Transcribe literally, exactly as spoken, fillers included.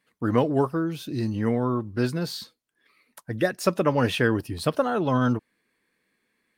remote workers in your business, I got something I want to share with you. Something I learned